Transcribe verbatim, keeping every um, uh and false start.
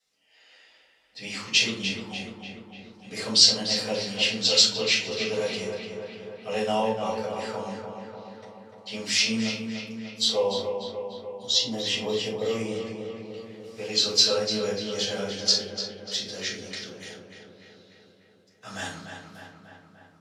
Tvých učedníků bychom se nenechali ničím zaskočit, odradit, ale naopak, abychom tím vším, co musíme v životě projít, byli zoceleni ve víře a více přitaženi k tobě. Amen.